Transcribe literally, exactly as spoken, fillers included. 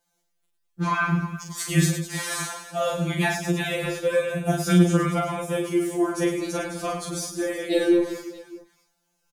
Excuse me. Uh, my guest today has been Senator Rose. I want to thank you for taking the time to talk to us today.